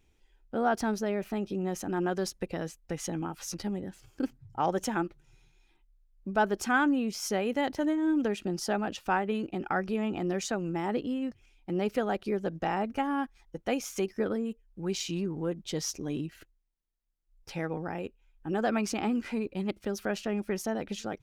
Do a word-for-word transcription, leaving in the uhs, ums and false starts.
But a lot of times they are thinking this, and I know this because they sit in my office and tell me this all the time. By the time you say that to them, there's been so much fighting and arguing, and they're so mad at you, and they feel like you're the bad guy that they secretly wish you would just leave. Terrible, right? I know that makes you angry, and it feels frustrating for you to say that because you're like,